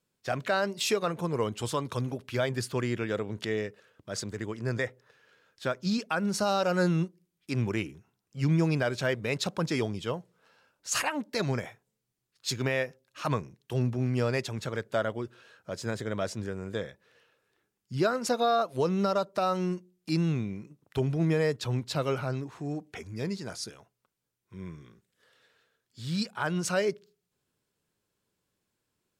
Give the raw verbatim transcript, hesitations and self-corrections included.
잠깐 쉬어가는 코너로 조선 건국 비하인드 스토리를 여러분께 말씀드리고 있는데, 자, 이 안사라는 인물이 육룡이 나르샤의 맨 첫 번째 용이죠. 사랑 때문에 지금의 함흥, 동북면에 정착을 했다라고 지난 시간에 말씀드렸는데, 이 안사가 원나라 땅인 동북면에 정착을 한 후 백 년이 지났어요. 음, 이 안사의